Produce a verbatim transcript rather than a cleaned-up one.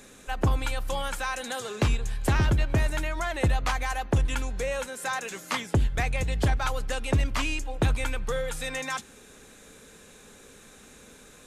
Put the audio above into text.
I pull me a four inside another liter. Time the bands and then run it up. I gotta put the new bells inside of the freezer. Back at the trap, I was ducking them people, ducking the birds, sending out.